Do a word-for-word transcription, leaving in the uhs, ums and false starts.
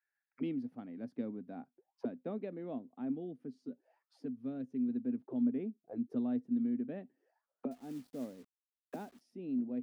Memes are funny. Let's go with that. So don't get me wrong. I'm all for su- subverting with a bit of comedy and to lighten the mood a bit. But I'm sorry. That scene where